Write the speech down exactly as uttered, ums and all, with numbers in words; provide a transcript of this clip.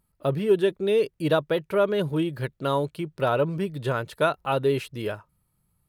अभियोजक ने इरापेट्रा में हुई घटनाओं की प्रारंभिक जाँच का आदेश दिया।